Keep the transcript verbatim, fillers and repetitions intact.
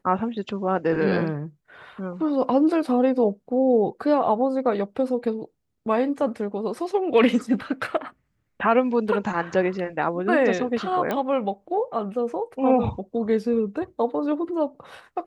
아, 삼십 대 초반? 네네네. 네. 응. 그래서 앉을 자리도 없고 그냥 아버지가 옆에서 계속 와인잔 들고서 소송거리시다가 다른 분들은 다 앉아 계시는데 아버지 혼자 서 네, 계신 다 거예요? 밥을 먹고 앉아서 밥을 어, 먹고 계시는데 아버지 혼자